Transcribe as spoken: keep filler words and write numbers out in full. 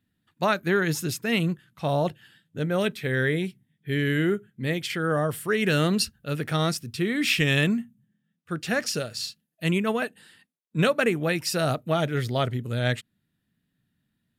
But there is this thing called the military who makes sure our freedoms of the Constitution protects us. And you know what? Nobody wakes up. Well, there's a lot of people that actually